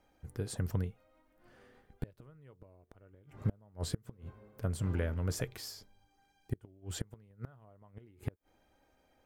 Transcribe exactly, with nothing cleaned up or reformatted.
symfoni. Beethoven jobbet parallelt med en annen symfoni, den som ble nummer seks. De to symfoniene har mange likheter.